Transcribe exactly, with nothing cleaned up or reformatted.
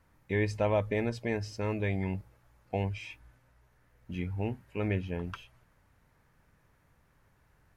Eu estava apenas pensando em um punch de rum flamejante.